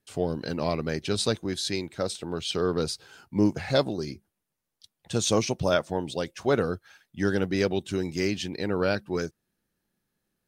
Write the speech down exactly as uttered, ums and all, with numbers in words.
transform and automate, just like we've seen customer service move heavily to social platforms like Twitter. You're going to be able to engage and interact with